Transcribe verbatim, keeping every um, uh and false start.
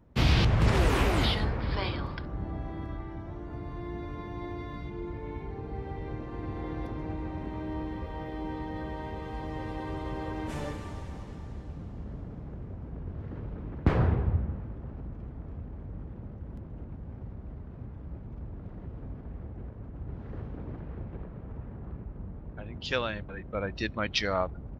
Mission failed. I didn't kill anybody, but I did my job.